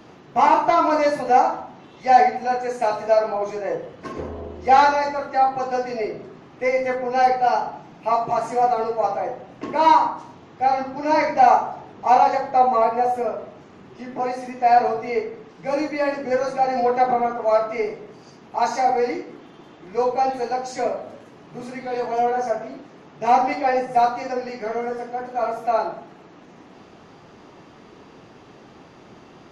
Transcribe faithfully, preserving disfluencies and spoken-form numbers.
भारतामध्ये सुद्धा या हिटलरचे साथीदार मौजूद आहेत। या नाही तर त्या पद्धतीने ते इथे पुन्हा एकदा हा फाशीवाद आणू पाहत आहेत। का? कारण पुन्हा एकदा अराजकता मारण्याचं ही परिस्थिती तयार होते, गरिबी आणि बेरोजगारी मोठ्या प्रमाणात वाढते। अशा वेळी लोकांचं लक्ष दुसरीकडे वळवण्यासाठी धार्मिक आणि जातीय दंगली घडवण्याचं कट कारस्थान